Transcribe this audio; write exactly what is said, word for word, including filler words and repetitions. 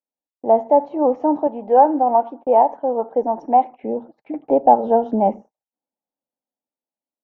La statue au centre du dôme dans l'amphithéâtre représente Mercure, sculpté par George Ness.